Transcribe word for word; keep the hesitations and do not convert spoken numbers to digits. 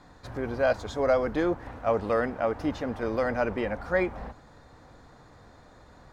disaster. So what I would do, I would learn, I would teach him to learn how to be in a crate.